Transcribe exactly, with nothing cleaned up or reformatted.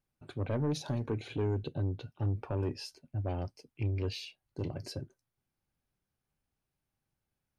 But whatever is hybrid, fluid, and unpoliced about English delights him.